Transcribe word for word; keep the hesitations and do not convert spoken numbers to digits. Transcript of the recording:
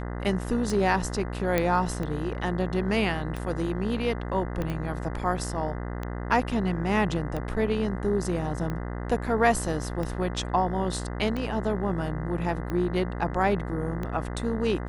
enthusiastic curiosity, and a demand for the immediate opening of the parcel. I can imagine the pretty enthusiasm, the caresses with which almost any other woman would have greeted a bridegroom of two weeks